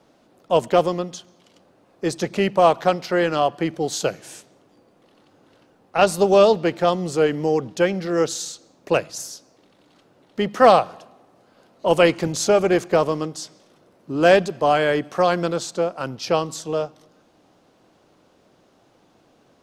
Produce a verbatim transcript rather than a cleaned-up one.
of government is to keep our country and our people safe. As the world becomes a more dangerous place, be proud of a Conservative government led by a Prime Minister and Chancellor